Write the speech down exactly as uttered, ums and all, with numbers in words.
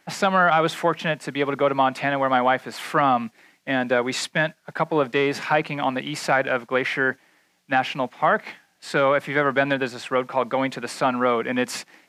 Last summer, I was fortunate to be able to go to Montana, where my wife is from, and uh, we spent a couple of days hiking on the east side of Glacier National Park. So if you've ever been there, there's this road called Going to the Sun Road, and it's